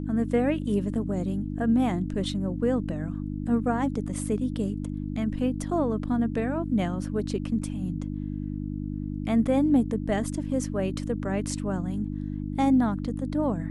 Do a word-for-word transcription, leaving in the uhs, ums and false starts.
On the very eve of the wedding, a man pushing a wheelbarrow arrived at the city gate and paid toll upon a barrel of nails which it contained, and then made the best of his way to the bride's dwelling and knocked at the door.